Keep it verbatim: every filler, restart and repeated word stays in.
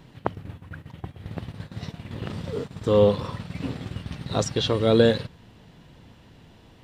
তো আজকে সকালে